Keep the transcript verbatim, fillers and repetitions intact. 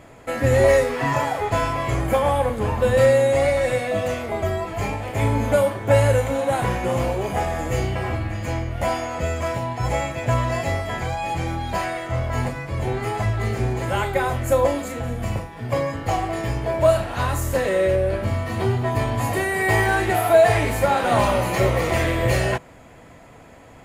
Told you what I said. Steal your face right off your head.